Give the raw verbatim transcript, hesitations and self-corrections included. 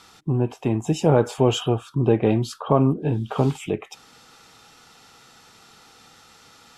mit den Sicherheitsvorschriften der Gamescom in Konflikt.